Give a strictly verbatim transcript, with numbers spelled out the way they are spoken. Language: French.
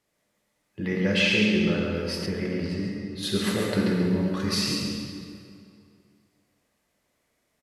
Les lâchers des mâles stérilisés se font à des moments précis.